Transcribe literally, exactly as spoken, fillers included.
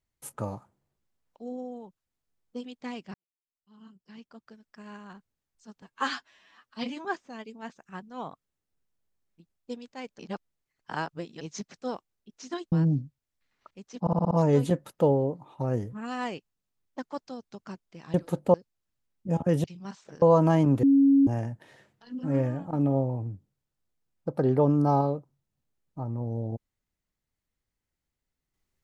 すか？おお、でみたいが、あー外国か。そうだ。あ、あります、あります。あの、行ってみたいといえば、あ、エジプト、一度行きます。うん。エジプああ、エト行っジプト、はい。エはい。行ったこととかってありまジプト、すいや、エジプありますトはないんでね。あええ、あーの、やっぱりいろんな、あの、